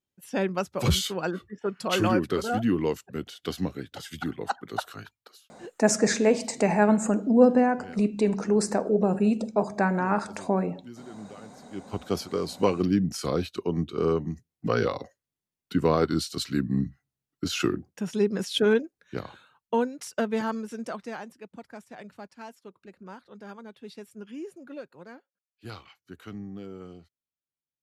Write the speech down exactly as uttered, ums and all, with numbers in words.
erzählen, was bei was? uns so alles nicht so toll läuft, das oder? Video läuft mit. Das mache ich. Das Video läuft mit. Das kann ich. Das, das Geschlecht der Herren von Urberg ja. blieb dem Kloster Oberried auch danach treu. Wir sind ja nun der einzige Podcast, der das wahre Leben zeigt. Und ähm, naja, die Wahrheit ist, das Leben ist schön. Das Leben ist schön. Ja. Und äh, wir haben, sind auch der einzige Podcast, der einen Quartalsrückblick macht. Und da haben wir natürlich jetzt ein Riesenglück, oder? Ja, wir können... Äh,